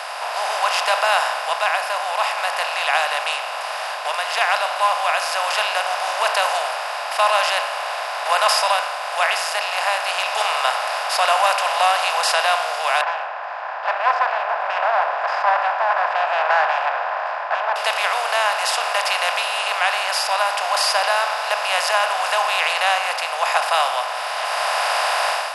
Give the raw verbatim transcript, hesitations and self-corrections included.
واجتباه وبعثه رحمة للعالمين، ومن جعل الله عز وجل نبوته فرجا ونصرا وعزا لهذه الأمة صلوات الله وسلامه عليه. لم يصل المؤمنون الصادقون في إيمانهم المتبعون لسنة نبيهم عليه الصلاة والسلام لم يزالوا ذوي عناية وحفاوة.